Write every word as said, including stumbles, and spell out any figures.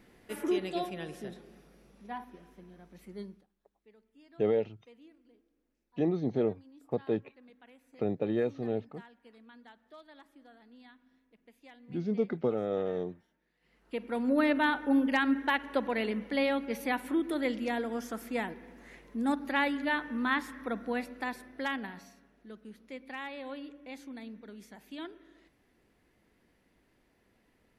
Tiene que finalizar. Gracias, señora presidenta. Pero quiero a ver, siendo sincero, hot take, ¿rentarías una EFCO? Yo siento que para... que promueva un gran pacto por el empleo que sea fruto del diálogo social. No traiga más propuestas planas. Lo que usted trae hoy es una improvisación